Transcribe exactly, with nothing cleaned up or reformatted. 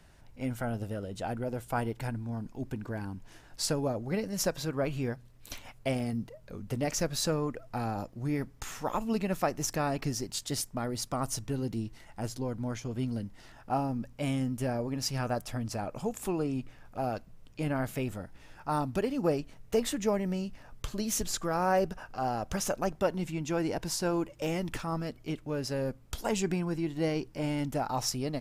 in front of the village. I'd rather fight it kind of more on open ground. So uh, we're going to end this episode right here. And the next episode, uh, we're probably going to fight this guy because it's just my responsibility as Lord Marshal of England. Um, and uh, we're going to see how that turns out. Hopefully uh, in our favor. Um, but anyway, thanks for joining me. Please subscribe. Uh, press that like button if you enjoy the episode. And comment. It was a pleasure being with you today. And uh, I'll see you next time.